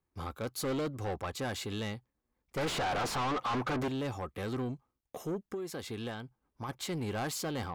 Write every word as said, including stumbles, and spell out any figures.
म्हाका चलत भोंवपाचें आशिल्लें त्या शारासावन आमकां दिल्लें हॉटेल रूम खूब पयस आशिल्ल्यान मातशें निराश जालें हांव.